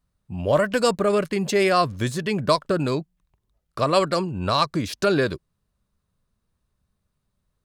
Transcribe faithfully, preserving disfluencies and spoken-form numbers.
మొరటుగా ప్రవర్తించే ఆ విజిటింగ్ డాక్టర్ను కలవటం నాకు ఇష్టం లేదు.